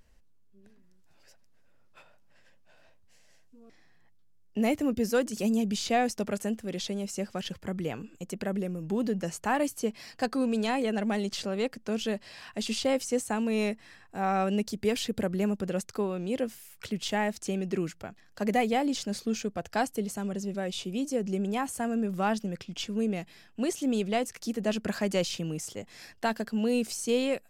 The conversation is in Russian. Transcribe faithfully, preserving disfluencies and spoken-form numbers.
На этом эпизоде я не обещаю стопроцентного решения всех ваших проблем. Эти проблемы будут до старости. Как и у меня, я нормальный человек и тоже ощущаю все самые э, накипевшие проблемы подросткового мира, включая в теме дружбы. Когда я лично слушаю подкасты или саморазвивающие видео, для меня самыми важными, ключевыми мыслями являются какие-то даже проходящие мысли, так как мы все